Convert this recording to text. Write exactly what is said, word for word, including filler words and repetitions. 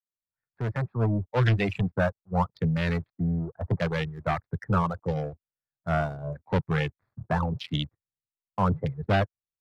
So essentially, organizations that want to manage the, I think I read in your docs, the canonical uh, corporate balance sheet on chain. Is that